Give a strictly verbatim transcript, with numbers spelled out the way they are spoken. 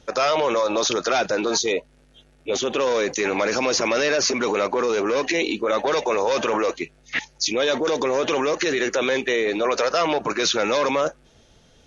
tratábamos no, no se lo trata, entonces nosotros este, nos manejamos de esa manera, siempre con acuerdo de bloque y con acuerdo con los otros bloques. Si no hay acuerdo con los otros bloques, directamente no lo tratamos porque es una norma